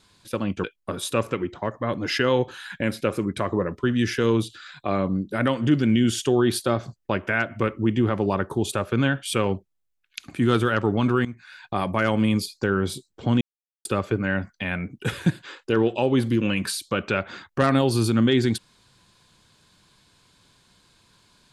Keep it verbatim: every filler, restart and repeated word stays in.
selling to uh, stuff that we talk about in the show and stuff that we talk about on previous shows. Um, I don't do the news story stuff like that, but we do have a lot of cool stuff in there. So if you guys are ever wondering, uh, by all means, there's plenty of stuff in there, and there will always be links. But uh, Brownells is an amazing